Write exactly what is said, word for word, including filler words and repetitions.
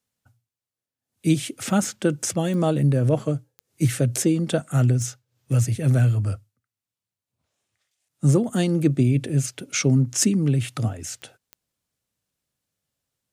Ich faste zweimal in der Woche, ich verzehnte alles, was ich erwerbe. So ein Gebet ist schon ziemlich dreist.